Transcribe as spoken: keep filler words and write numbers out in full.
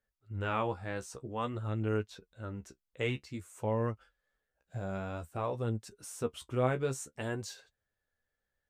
now has one hundred eighty-four thousand uh, subscribers, and